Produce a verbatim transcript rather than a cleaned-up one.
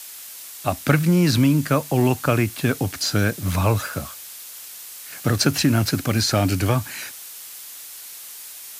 A první zmínka o lokalitě obce Valcha. V roce třináct set padesát dva